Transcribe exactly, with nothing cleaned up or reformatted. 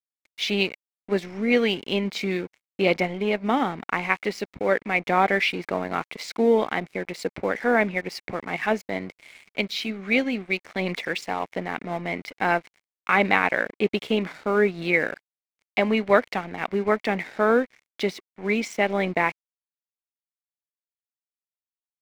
She was really into the identity of mom. I have to support my daughter. She's going off to school. I'm here to support her. I'm here to support my husband. And she really reclaimed herself in that moment of, I matter. It became her year. And we worked on that. We worked on her just resettling back